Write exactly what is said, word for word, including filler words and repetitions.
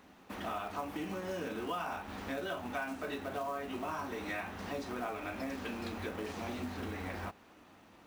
ทำฝีมือหรือว่าในเรื่องของการประดิษฐ์ประดอยอยู่บ้านอะไรเงี้ยให้ใช้เวลาเหล่านั้นให้เป็นเกิดประโยชน์มากยิ่งขึ้นอะไรเงี้ยครับ